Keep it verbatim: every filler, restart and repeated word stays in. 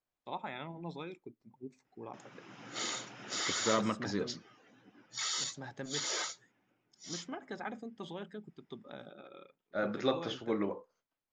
صراحة يعني أنا وأنا صغير كنت موهوب في الكورة عامة يعني. كنت بتلعب بس ما مركز ايه اهتم اصلا؟ بس ما اهتمتش. مش مركز، عارف انت صغير كده كنت بتبقى آه، آه، كنت اللي هو بتلطش في انت كله بقى.